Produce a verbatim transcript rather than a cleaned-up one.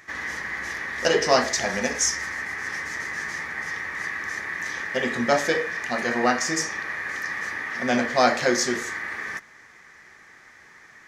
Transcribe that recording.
Let it dry for ten minutes. Then you can buff it like other waxes, and then apply a coat of